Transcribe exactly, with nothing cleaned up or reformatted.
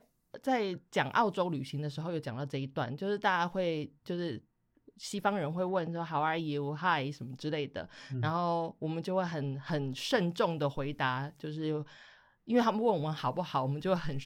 在讲澳洲旅行的时候有讲到这一段，就是大家会就是西方人会问说 How are you? Hi 什么之类的、嗯、然后我们就会很很慎重的回答，就是因为他们问我们好不好，我们就会很